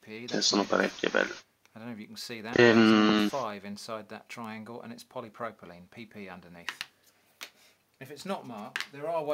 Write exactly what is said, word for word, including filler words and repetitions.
P. That's sono parecchie belle. I don't know if you can see that. Um, five inside that triangle, and it's polypropylene, P P underneath. If it's not marked, there are ways